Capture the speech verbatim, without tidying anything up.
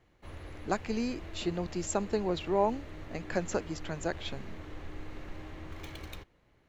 Luckily, she noticed something was wrong and cancelled his transaction.